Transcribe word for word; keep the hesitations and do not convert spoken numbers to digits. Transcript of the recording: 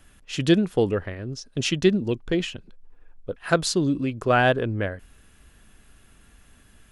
She didn't fold her hands, and she didn't look patient, but absolutely glad and merry.